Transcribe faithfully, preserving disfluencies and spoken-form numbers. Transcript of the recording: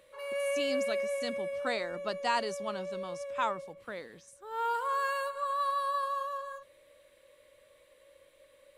It seems like a simple prayer, but that is one of the most powerful prayers.